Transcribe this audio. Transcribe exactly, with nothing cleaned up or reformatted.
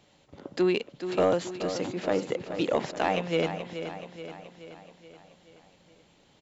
do it first, to sacrifice that bit of time, then